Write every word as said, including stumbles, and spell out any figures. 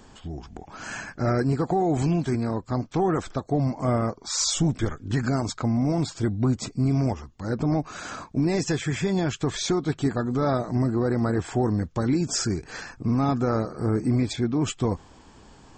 службу. Никакого внутреннего контроля в таком э, супер-гигантском монстре быть не может. Поэтому у меня есть ощущение, что все-таки, когда мы говорим о реформе полиции, надо э, иметь в виду, что